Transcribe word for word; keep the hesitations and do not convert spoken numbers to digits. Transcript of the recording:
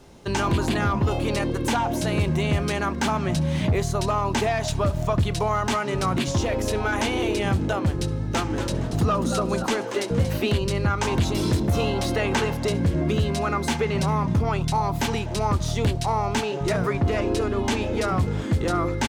The numbers now, I'm looking at the top saying damn man I'm coming. It's a long dash but fuck your boy I'm running. All these checks in my hand, yeah I'm thumbing, thumbing. Flow so encrypted, fiend and I'm itching. Team stay lifted, beam when I'm spitting. On point, on fleet, want you on me every day of the week, yo, yo.